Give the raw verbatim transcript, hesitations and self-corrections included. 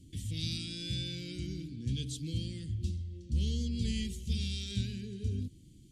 Five minutes more, only five.